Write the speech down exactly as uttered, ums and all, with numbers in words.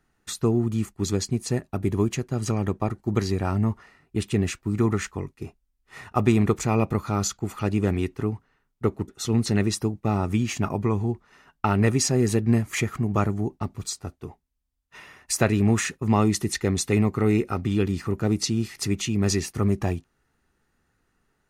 Pustovou dívku z vesnice, aby dvojčata vzala do parku brzy ráno, ještě než půjdou do školky. Aby jim dopřála procházku v chladivém jitru, dokud slunce nevystoupá výš na oblohu a nevysaje ze dne všechnu barvu a podstatu. Starý muž v maoistickém stejnokroji a bílých rukavicích cvičí mezi stromy tai.